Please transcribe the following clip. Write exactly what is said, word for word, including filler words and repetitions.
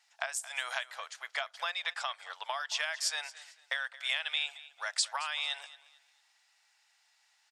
as the new head coach. We've got plenty to come here. Lamar Jackson, Eric Bieniemy, Rex Ryan,